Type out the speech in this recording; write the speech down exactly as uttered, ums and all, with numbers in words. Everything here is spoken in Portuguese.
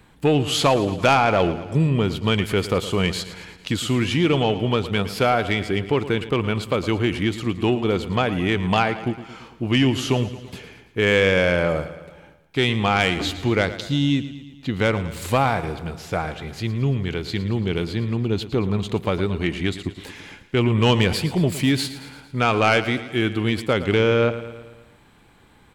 Vou saudar algumas manifestações que surgiram, algumas mensagens. É importante pelo menos fazer o registro. Douglas, Marie, Maico, Wilson, é... quem mais por aqui? Tiveram várias mensagens, inúmeras, inúmeras, inúmeras. Pelo menos estou fazendo o registro pelo nome, assim como fiz na live do Instagram